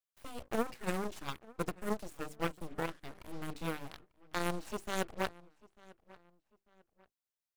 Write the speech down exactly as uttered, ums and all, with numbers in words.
He earned her intro with apprentices working with her in Nigeria, and she said, what